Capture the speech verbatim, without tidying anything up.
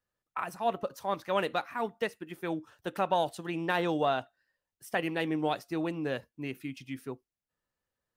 it's hard to put a timescale on it, but how desperate do you feel the club are to really nail a stadium naming rights deal in the near future, do you feel?